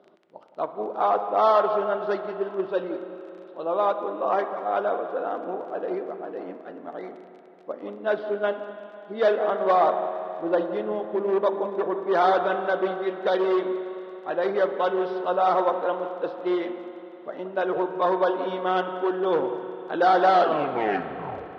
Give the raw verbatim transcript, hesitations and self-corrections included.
واختفوا آثار سنن سيد المرسلين صلوات الله تعالى وسلامه عليه وعليهم أجمعين. فإن السنن هي الأنوار، وزينوا قلوبكم بحب هذا النبي الكريم عليه أفضل الصلاة وأكرم التسليم. فإن الحب هو الإيمان كله. ألا لا